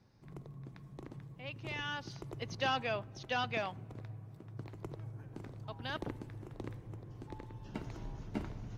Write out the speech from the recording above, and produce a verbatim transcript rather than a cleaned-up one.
Hey, Chaos. It's Doggo. It's Doggo. Open up.